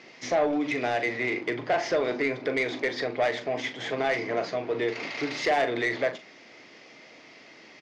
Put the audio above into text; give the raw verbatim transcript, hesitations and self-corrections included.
saúde, na área de educação. Eu tenho também os percentuais constitucionais em relação ao Poder Judiciário, Legislativo.